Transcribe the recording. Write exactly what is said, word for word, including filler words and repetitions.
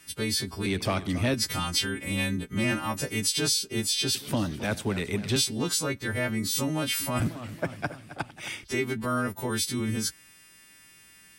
It's basically a Talking Heads concert, and man, I'll t- it's just it's just fun. That's what it. It just looks like they're having so much fun. David Byrne, of course, doing his